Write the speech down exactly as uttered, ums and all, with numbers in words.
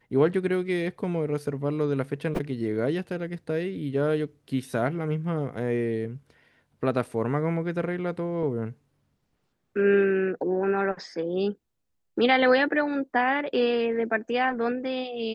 Igual yo creo que es como reservarlo de la fecha en la que llegáis hasta la que estáis y ya yo quizás la misma eh, plataforma como que te arregla todo, weón. Mm, uh, no lo sé. Mira, le voy a preguntar eh, de partida dónde